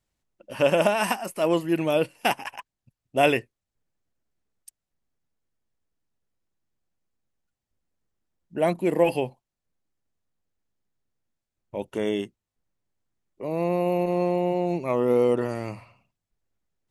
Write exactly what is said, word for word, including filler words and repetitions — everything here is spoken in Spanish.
Estamos bien mal. Dale. Blanco y rojo. Ok. Mm, a ver.